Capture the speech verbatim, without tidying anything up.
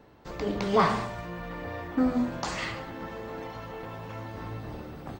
Tự làm. Ừ.